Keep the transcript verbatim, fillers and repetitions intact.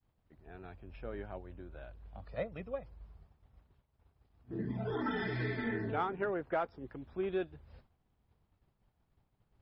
And I can show you how we do that. Okay, lead the way. Down here we've got some completed